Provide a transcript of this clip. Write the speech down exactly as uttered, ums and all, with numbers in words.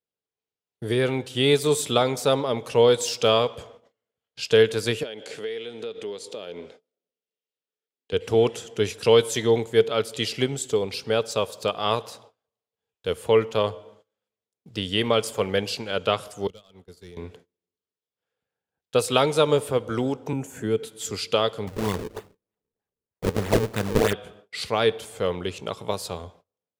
Während Jesus langsam am Kreuz starb, stellte sich ein quälender Durst ein. Der Tod durch Kreuzigung wird als die schlimmste und schmerzhaftste Art der Folter, die jemals von Menschen erdacht wurde, angesehen. Das langsame Verbluten führt zu starkem Durst. Der gesamte Leib schreit förmlich nach Wasser.